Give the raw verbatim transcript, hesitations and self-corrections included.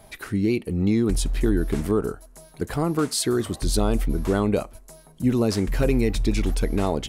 to create a new and superior converter. The Convert series was designed from the ground up, utilizing cutting-edge digital technology